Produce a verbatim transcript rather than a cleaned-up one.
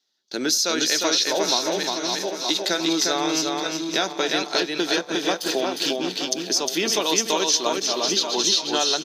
Da müsst ihr euch einfach schlau machen. Ich kann nur sagen, ja, bei den altbewährten Plattformen ist auf jeden Fall aus Deutschland, nicht aus China,